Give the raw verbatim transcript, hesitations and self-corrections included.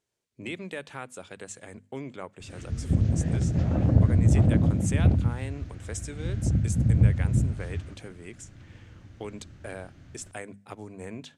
Neben der Tatsache, dass er ein unglaublicher Saxophonist ist, organisiert er Konzertreihen und Festivals, ist in der ganzen Welt unterwegs und äh, ist ein Abonnent